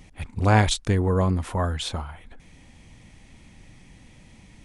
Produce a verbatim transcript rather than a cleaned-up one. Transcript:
At last they were on the far side.